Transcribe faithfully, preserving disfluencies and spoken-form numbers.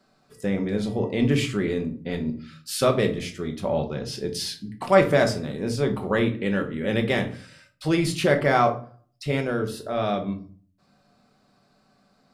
thing. I mean, there's a whole industry and, and sub-industry to all this. It's quite fascinating. This is a great interview. And again, please check out Tanner's um,